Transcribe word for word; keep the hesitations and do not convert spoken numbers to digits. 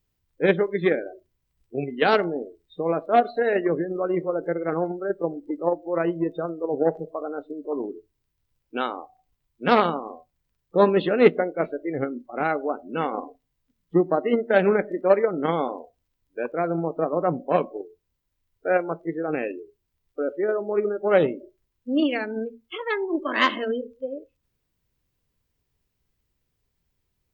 Eso quisiera, humillarme, solazarse ellos viendo al hijo de aquel gran hombre trompicado por ahí echando los bofes para ganar cinco duros. No, no, comisionista en calcetines en paraguas, no, chupatinta en un escritorio, no, detrás de un mostrador tampoco. ¿Qué más quisieran ellos? Prefiero morirme por ahí. Mira, me está dando un coraje oírte.